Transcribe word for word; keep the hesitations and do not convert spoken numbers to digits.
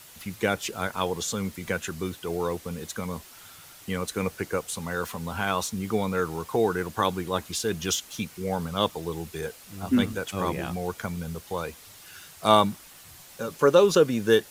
if you've got, I, I would assume if you've got your booth door open, it's going to, you know, it's going to pick up some air from the house, and you go in there to record, it'll probably, like you said, just keep warming up a little bit. Mm-hmm. I think that's probably oh, yeah. more coming into play. Um, uh, for those of you that